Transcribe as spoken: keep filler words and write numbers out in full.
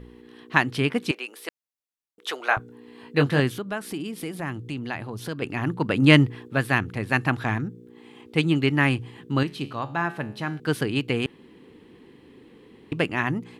hạn chế các chỉ định siêu trùng lặp, đồng thời giúp bác sĩ dễ dàng tìm lại hồ sơ bệnh án của bệnh nhân và giảm thời gian thăm khám. Thế nhưng đến nay mới chỉ có ba phần trăm cơ sở y tế bệnh án